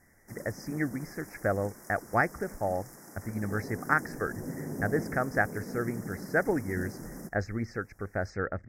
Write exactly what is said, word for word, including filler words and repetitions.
as Senior Research Fellow at Wycliffe Hall at the University of Oxford. Now, this comes after serving for several years as Research Professor of